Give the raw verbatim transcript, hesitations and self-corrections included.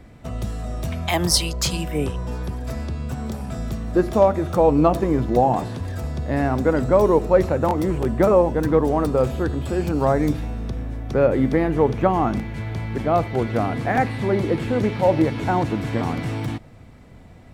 M Z T V. This talk is called Nothing is Lost. And I'm going to go to a place I don't usually go. I'm going to go to one of the circumcision writings, the Evangel of John, the Gospel of John. Actually, it should be called the account of John.